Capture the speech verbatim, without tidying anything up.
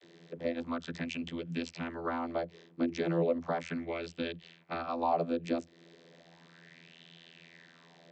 pay as much attention to it this time around. My, my general impression was that uh, a lot of the just